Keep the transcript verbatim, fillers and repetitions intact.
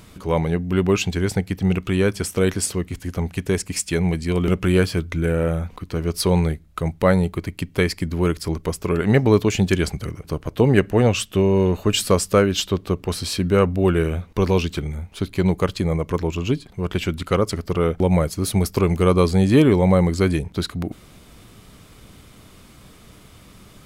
Реклама. Мне были больше интересны какие-то мероприятия, строительство каких-то там китайских стен. Мы делали мероприятия для какой-то авиационной компании, какой-то китайский дворик целый построили. Мне было это очень интересно тогда. А потом я понял, что хочется оставить что-то после себя более продолжительное. Все-таки, ну, картина, она продолжит жить, в отличие от декорации, которая ломается. То есть мы строим города за неделю и ломаем их за день. То есть как бы